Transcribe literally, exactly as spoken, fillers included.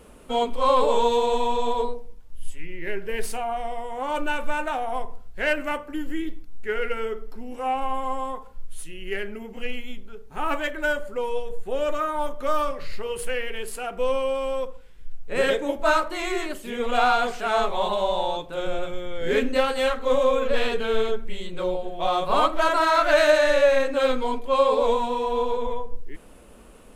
Si elle descend en avalant, elle va plus vite que le courant. Si elle nous bride avec le flot, faudra encore chausser les sabots. Et pour partir sur la Charente, une dernière coulée de pinot avant que la marée ne monte trop.